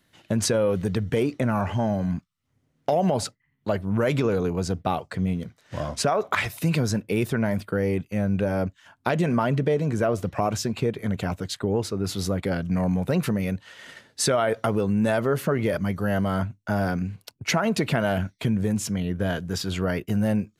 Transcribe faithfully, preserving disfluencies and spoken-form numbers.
And so the debate in our home almost like regularly was about communion. Wow. So I, was, I think I was in eighth or ninth grade, and uh, I didn't mind debating because I was the Protestant kid in a Catholic school. So this was like a normal thing for me. And so I, I will never forget my grandma um, trying to kind of convince me that this is right. And then